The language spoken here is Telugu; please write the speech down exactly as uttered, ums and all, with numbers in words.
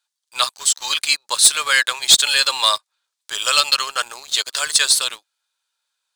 నాకు స్కూల్కి బస్సులో వెళ్ళటం ఇష్టం లేదమ్మా. పిల్లలందరూ నన్ను ఎగతాళి చేస్తారు.